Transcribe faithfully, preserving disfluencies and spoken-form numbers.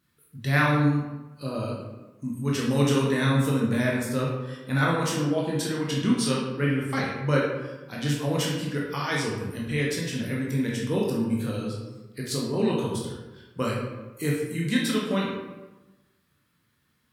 down, uh, with your mojo down, feeling bad and stuff. And I don't want you to walk into there with your dukes up, ready to fight. But I just I want you to keep your eyes open and pay attention to everything that you go through, because it's a roller coaster. But if you get to the point